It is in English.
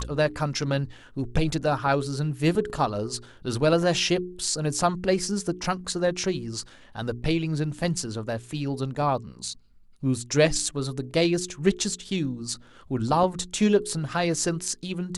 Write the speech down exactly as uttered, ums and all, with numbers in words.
of their countrymen who painted their houses in vivid colours, as well as their ships, and in some places the trunks of their trees, and the palings and fences of their fields and gardens, whose dress was of the gayest, richest hues, who loved tulips and hyacinths even